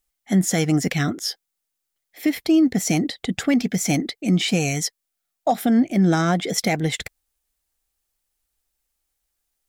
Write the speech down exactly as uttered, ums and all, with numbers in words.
and savings accounts, fifteen percent to twenty percent in shares, often in large established